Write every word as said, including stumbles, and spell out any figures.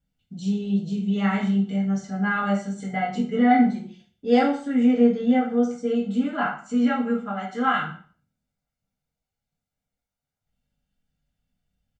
de, de viagem internacional, essa cidade grande, eu sugeriria você de ir lá. Você já ouviu falar de lá?